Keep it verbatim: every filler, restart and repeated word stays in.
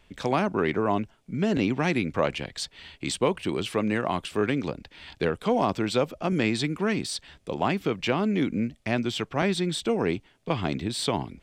collaborator on many writing projects. He spoke to us from near Oxford, England. They're co-authors of Amazing Grace, The Life of John Newton and the Surprising Story Behind His Song.